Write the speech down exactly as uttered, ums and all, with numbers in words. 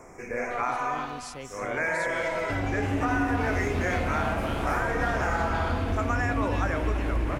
Allez, on continue.